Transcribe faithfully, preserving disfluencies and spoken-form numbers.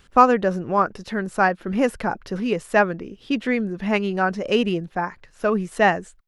Father doesn't want to turn aside from his cup till he is seventy. He dreams of hanging on to eighty, in fact, so he says.